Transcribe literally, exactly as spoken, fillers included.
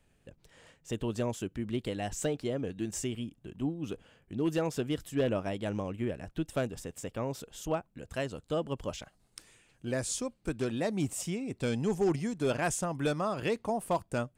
Cette audience publique est la cinquième d'une série de douze. Une audience virtuelle aura également lieu à la toute fin de cette séquence, soit le treize octobre prochain. La soupe de l'amitié est un nouveau lieu de rassemblement réconfortant.